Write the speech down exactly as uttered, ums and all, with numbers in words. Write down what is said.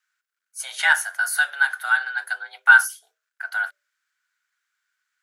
Сейчас это особенно актуально накануне Пасхи, которая